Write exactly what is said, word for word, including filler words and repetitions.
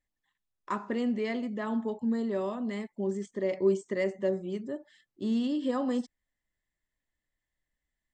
aprender a lidar um pouco melhor, né, com os estre- o estresse da vida e realmente